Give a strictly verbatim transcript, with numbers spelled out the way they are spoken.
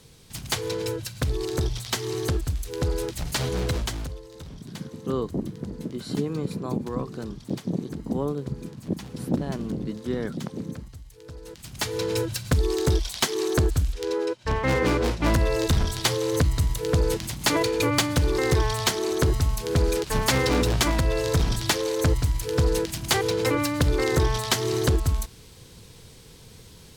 Look, the seam is now broken. It couldn't stand the jerk.